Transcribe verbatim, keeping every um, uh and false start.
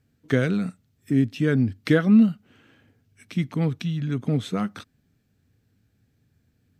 et Étienne Kern qui, qui le consacre